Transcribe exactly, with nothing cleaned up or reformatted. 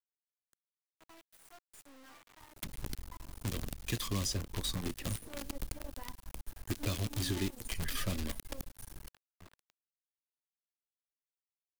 Dans quatre-vingt-cinq pour cent des cas, le parent isolé est une femme.